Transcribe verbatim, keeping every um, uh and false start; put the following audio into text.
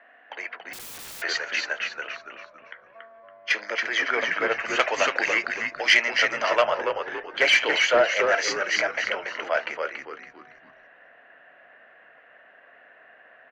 Çıldırtıcı görüntülere tutsak olan Glee, ojenin tadını alamadı. Geç de olsa enerjisini izlenmekte olduğunu fark etti.